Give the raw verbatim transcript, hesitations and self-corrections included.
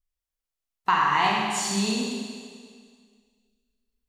白棋